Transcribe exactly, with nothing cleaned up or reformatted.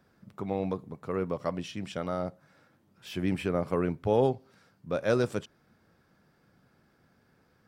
כמו קורה ב-חמישים שנה, שבעים שנה אחרים פה, באלף